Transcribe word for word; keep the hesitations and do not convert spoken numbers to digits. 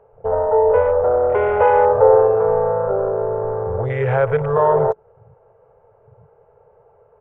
We haven't long